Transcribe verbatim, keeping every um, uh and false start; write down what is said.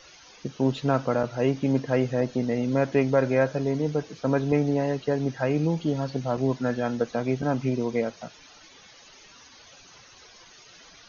फिर पूछना पड़ा भाई कि मिठाई है कि नहीं। मैं तो एक बार गया था लेने, बट समझ में ही नहीं आया कि यार मिठाई लूं कि यहाँ से भागूं अपना जान बचा के, इतना भीड़ हो गया था।